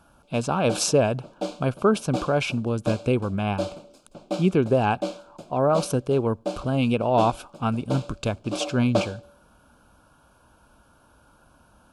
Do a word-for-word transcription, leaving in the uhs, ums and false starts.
As I have said, my first impression was that they were mad. Either that, or else that they were playing it off on the unprotected stranger.